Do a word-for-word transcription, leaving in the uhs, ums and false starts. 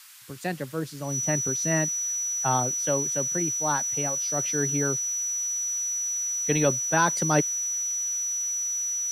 percent versus only ten percent. Uh, so, so pretty flat payout structure here. Going to go back to my